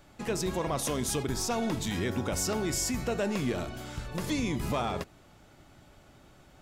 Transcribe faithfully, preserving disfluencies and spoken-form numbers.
Dicas e informações sobre saúde, educação e cidadania. Viva!